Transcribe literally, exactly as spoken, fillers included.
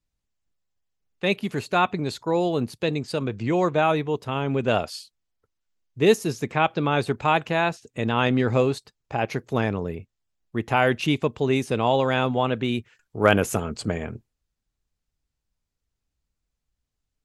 Thank you for stopping the scroll and spending some of your valuable time with us. This is the Coptimizer Podcast, and I'm your host, Patrick Flannelly, retired chief of police and all-around wannabe Renaissance man.